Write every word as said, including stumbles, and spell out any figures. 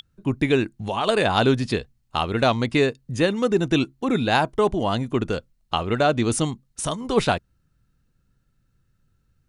കുട്ടികൾ വളരെ ആലോചിച്ച് അവരുടെ അമ്മയ്ക്ക് ജന്മദിനത്തിൽ ഒരു ലാപ്ടോപ്പ് വാങ്ങിക്കൊടുത്ത് അവരുടെ ആ ദിവസം സന്തോഷാക്കി.